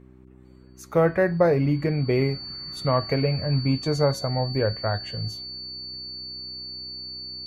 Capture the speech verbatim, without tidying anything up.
Skirted by Iligan Bay, snorkeling and beaches are some of the attractions.